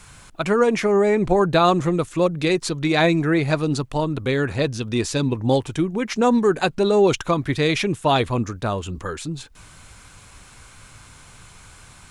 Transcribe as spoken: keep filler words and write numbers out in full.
A torrential rain poured down from the floodgates of the angry heavens upon the bared heads of the assembled multitude, which numbered at the lowest computation five hundred thousand persons.